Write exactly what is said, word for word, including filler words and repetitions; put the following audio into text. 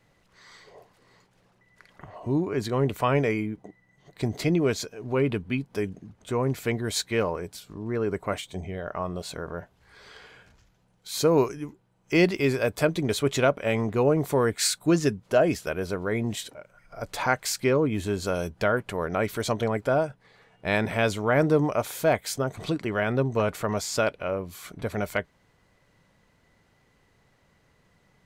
Who is going to find a continuous way to beat the joined finger skill? It's really the question here on the server. So Id is attempting to switch it up and going for Exquisite Dice. That is a ranged attack skill, uses a dart or a knife or something like that, and has random effects. Not completely random, but from a set of different effects.